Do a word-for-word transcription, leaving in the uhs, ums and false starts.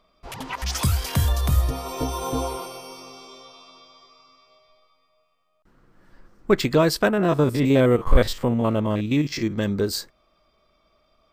What you guys, found another video request from one of my YouTube members.